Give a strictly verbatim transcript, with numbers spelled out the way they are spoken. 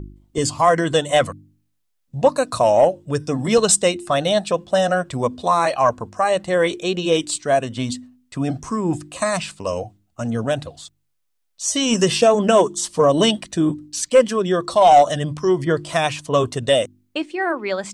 is harder than ever. Book a call with the Real Estate Financial Planner to apply our proprietary eighty-eight strategies to improve cash flow on your rentals. See the show notes for a link to schedule your call and improve your cash flow today. If you're a real estate